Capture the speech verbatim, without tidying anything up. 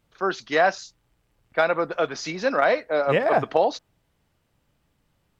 first guess kind of of, of the season, right? Uh, yeah. Of the Pulse.